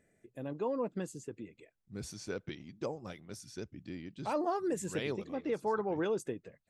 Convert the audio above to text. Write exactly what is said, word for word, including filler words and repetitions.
And I'm going with Mississippi again. Mississippi. You don't like Mississippi, do you? Just I love Mississippi. Think about the affordable real estate there.